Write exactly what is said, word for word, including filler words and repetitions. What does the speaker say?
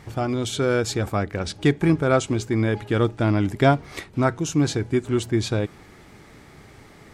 Θάνος Σιαφάκας. Και πριν περάσουμε στην επικαιρότητα αναλυτικά, να ακούσουμε σε τίτλους της